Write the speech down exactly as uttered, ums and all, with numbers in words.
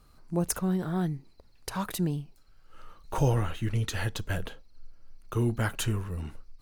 What's going on? Talk to me. Cora, you need to head to bed. Go back to your room.